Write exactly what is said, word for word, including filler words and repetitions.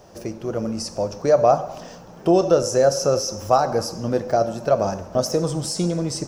Prefeitura Municipal de Cuiabá, todas essas vagas no mercado de trabalho. Nós temos um Cine Municipal